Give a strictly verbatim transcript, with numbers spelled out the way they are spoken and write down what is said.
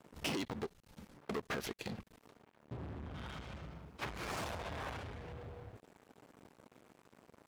capable of a perfect king.